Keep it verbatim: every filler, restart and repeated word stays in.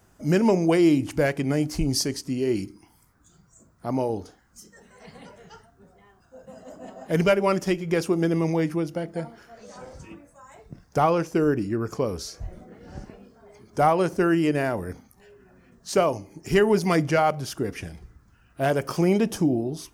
Minimum wage back in nineteen sixty-eight. I'm old. Anybody want to take a guess what minimum wage was back then? one dollar thirty. You were close. one dollar thirty an hour. So here was my job description. I had to clean the tools,